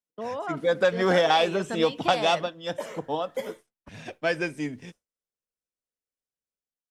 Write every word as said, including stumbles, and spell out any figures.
Oh, cinquenta mil reais, assim, eu, eu pagava quero. minhas contas, mas assim...